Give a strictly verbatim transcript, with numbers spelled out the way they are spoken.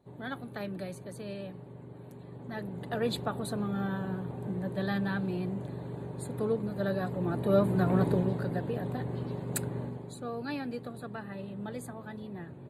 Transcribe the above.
Wala akong time guys kasi nag-arrange pa ako sa mga nadala namin. So tulog na talaga ako, mga twelve na ako natulog kagabi ata. So ngayon dito ako sa bahay, malis ako kanina.